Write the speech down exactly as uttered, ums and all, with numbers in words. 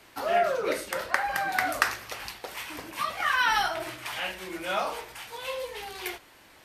There's Twister. Uno. And Uno.